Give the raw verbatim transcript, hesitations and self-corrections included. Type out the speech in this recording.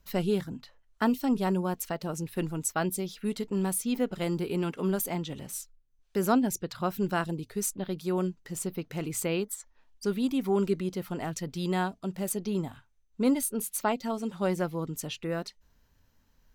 Verheerend. Anfang Januar zweitausendfünfundzwanzig wüteten massive Brände in und um Los Angeles. Besonders betroffen waren die Küstenregion Pacific Palisades sowie die Wohngebiete von Altadena und Pasadena. Mindestens zweitausend Häuser wurden zerstört.